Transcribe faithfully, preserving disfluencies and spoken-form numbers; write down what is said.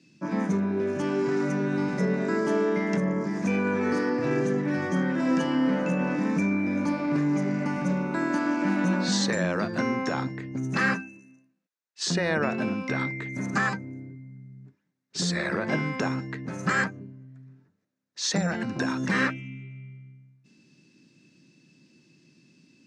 Sarah and Duck. Sarah and Duck. Sarah and Duck. Sarah and Duck.